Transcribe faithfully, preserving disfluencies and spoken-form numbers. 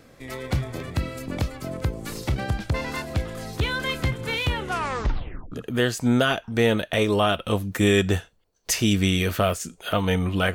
There's not been a lot of good T V, if I, I mean, like